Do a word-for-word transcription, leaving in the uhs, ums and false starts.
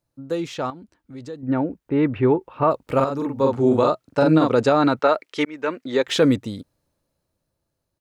ತದ್ದೈಷಾಂ ವಿಜಜ್ಞೌ ತೇಭ್ಯೋ ಹ ಪ್ರಾದುರ್ಬಭೂವ ತನ್ನ ವ್ರಜಾನತ ಕಿಮಿದಂ ಯಕ್ಷಮಿತಿ।